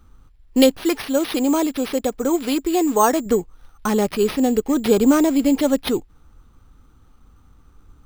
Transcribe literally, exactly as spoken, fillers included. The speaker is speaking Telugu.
నెట్ఫ్లిక్స్లో సినిమాలు చూసేటప్పుడు వీపీఎన్ వాడొద్దు. అలా చేసినందుకు జరిమానా విధించవచ్చు.